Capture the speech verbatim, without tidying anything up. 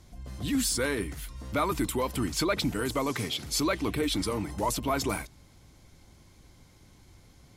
You save. Valid through twelve three. Selection varies by location. Select locations only while supplies last.